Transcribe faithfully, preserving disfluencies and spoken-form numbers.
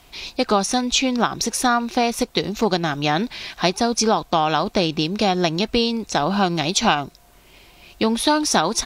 一個身穿藍色衫、啡色短褲嘅男人喺周梓樂墮樓地點嘅另一邊走向矮牆，用雙手撐